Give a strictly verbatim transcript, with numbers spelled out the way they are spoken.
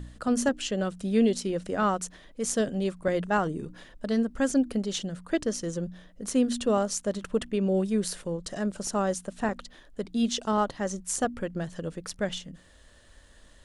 conception of the unity of the arts is certainly of great value, but in the present condition of criticism, it seems to us that it would be more useful to emphasize the fact that each art has its separate method of expression.